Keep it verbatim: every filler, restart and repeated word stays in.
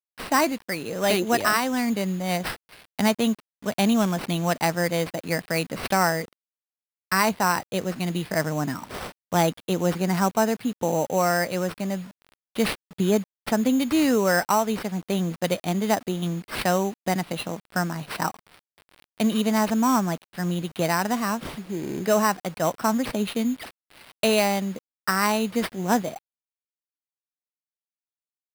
excited for you. Like Thank what you. I learned in this, and I think anyone listening, whatever it is that you're afraid to start, I thought it was going to be for everyone else. Like it was going to help other people, or it was going to just be a, something to do, or all these different things. But it ended up being so beneficial for myself. And even as a mom, like for me to get out of the house, mm-hmm. go have adult conversations, and I just love it.